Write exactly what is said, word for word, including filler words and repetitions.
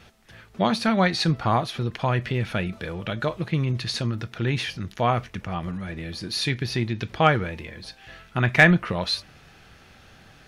Whilst I wait some parts for the Pi P F eight build, I got looking into some of the police and fire department radios that superseded the Pi radios, and I came across